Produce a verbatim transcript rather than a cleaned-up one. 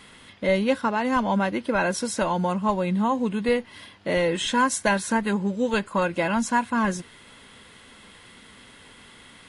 یه خبری هم آمده که بر اساس آمارها و اینها حدود شصت درصد حقوق کارگران صرف هزینه